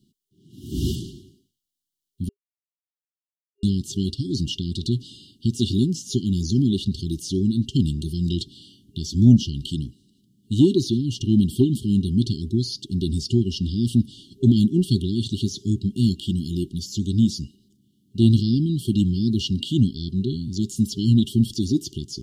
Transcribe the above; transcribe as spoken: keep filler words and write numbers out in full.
Jahr zweitausend startete, hat sich längst zu einer sommerlichen Tradition in Tönning gewandelt, das Moonshine-Kino. Jedes Jahr strömen Filmfreunde Mitte August in den historischen Hafen, um ein unvergleichliches Open-Air-Kinoerlebnis zu genießen. Den Rahmen für die magischen Kinoabende setzen zweihundertfünfzig Sitzplätze,